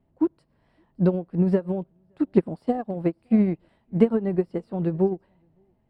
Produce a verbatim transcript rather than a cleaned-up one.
coûte. Donc nous avons, toutes les foncières ont vécu des renégociations de baux